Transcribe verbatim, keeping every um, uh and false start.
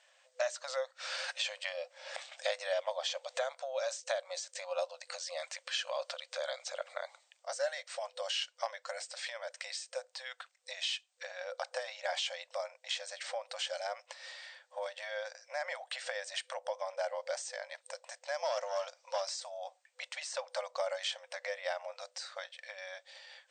eszközök, és hogy egyre magasabb a tempó, ez természetéből adódik az ilyen típusú autoritár rendszereknek. Az elég fontos, amikor ezt a filmet készítettük, és a te írásaidban is ez egy fontos elem, hogy nem jó kifejezés propagandáról beszélni. Tehát itt nem arról van szó, itt visszautalok arra is, amit a Geri elmondott, hogy